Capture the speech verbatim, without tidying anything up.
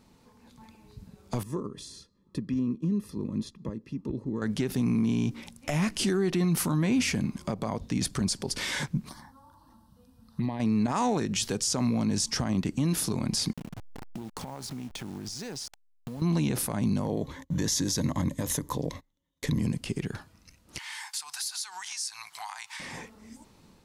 averse to being influenced by people who are giving me accurate information about these principles. My knowledge that someone is trying to influence me will cause me to resist only if I know this is an unethical communicator. So this is a reason why